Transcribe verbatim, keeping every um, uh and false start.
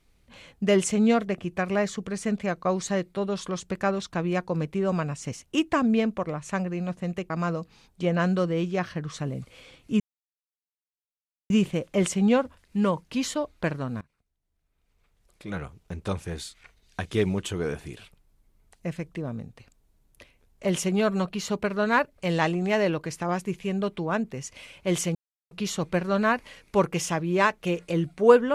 del Señor de quitarla de su presencia a causa de todos los pecados que había cometido Manasés, y también por la sangre inocente derramado, llenando de ella Jerusalén. Y dice, el Señor no quiso perdonar. Claro, entonces aquí hay mucho que decir. Efectivamente. El Señor no quiso perdonar en la línea de lo que estabas diciendo tú antes. El Señor no quiso perdonar porque sabía que el pueblo